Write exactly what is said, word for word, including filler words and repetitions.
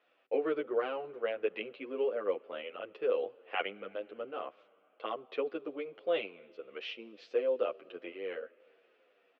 Over the ground ran the dainty little aeroplane until, having momentum enough, Tom tilted the wing planes and the machine sailed up into the air.